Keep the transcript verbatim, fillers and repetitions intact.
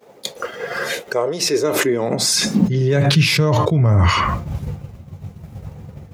Parmi ses influences, il y a Kishore Kumar.